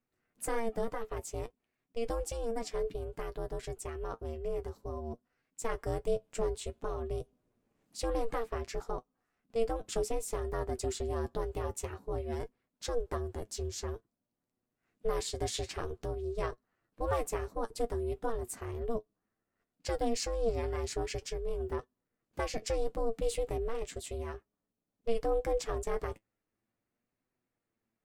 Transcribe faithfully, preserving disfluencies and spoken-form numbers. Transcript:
在德大法前，李东经营的产品大多都是假冒伪劣的货物，价格低，赚取暴利。修炼大法之后，李东首先想到的就是要断掉假货源，正当的经商。那时的市场都一样，不卖假货就等于断了财路，这对生意人来说是致命的，但是这一步必须得迈出去呀。李东跟厂家打